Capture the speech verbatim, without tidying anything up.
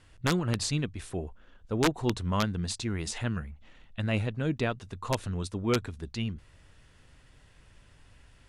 No one had seen it before. They were all called to mind the mysterious hammering, and they had no doubt that the coffin was the work of the demon.